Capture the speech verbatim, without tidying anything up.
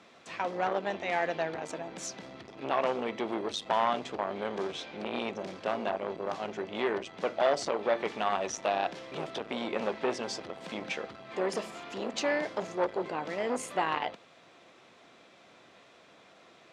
how relevant they are to their residents. Not only do we respond to our members' needs and have done that over one hundred years, but also recognize that we have to be in the business of the future. There's a future of local governance that